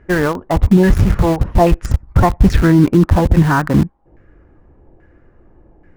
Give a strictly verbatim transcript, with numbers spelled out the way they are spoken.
material at Merciful Fate's practice room in Copenhagen.